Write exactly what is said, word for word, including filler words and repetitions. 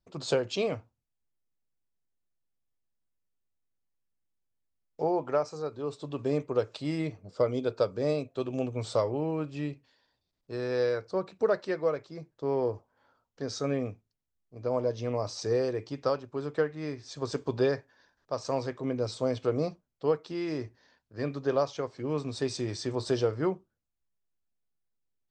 Tudo certinho? Oh, graças a Deus, tudo bem por aqui. A família tá bem, todo mundo com saúde. É, tô aqui por aqui agora aqui. Tô pensando em, em dar uma olhadinha numa série aqui e tal. Depois eu quero que, se você puder, passar umas recomendações pra mim. Tô aqui vendo The Last of Us, não sei se, se você já viu.